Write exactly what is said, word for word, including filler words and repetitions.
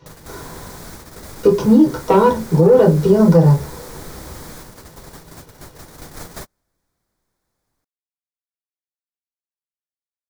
Пикник Тар, город Белгород.